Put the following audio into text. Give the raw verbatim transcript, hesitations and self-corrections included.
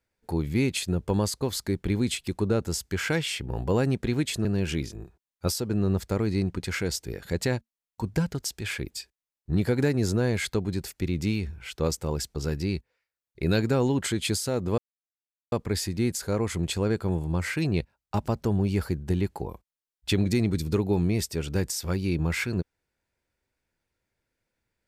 К вечно по московской привычке куда-то спешащему была непривычная жизнь, особенно на второй день путешествия, хотя куда тут спешить? Никогда не знаешь, что будет впереди, что осталось позади. Иногда лучше часа два просидеть с хорошим человеком в машине, а потом уехать далеко, чем где-нибудь в другом месте ждать своей машины.